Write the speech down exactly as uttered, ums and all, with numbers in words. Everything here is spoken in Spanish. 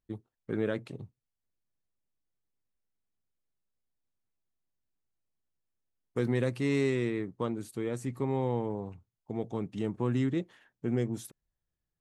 Sí, pues mira que, pues mira que cuando estoy así como, como con tiempo libre, pues me gusta